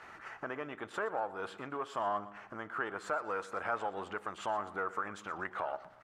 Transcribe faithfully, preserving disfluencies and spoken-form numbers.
And again, you can save all this into a song and then create a set list that has all those different songs there for instant recall.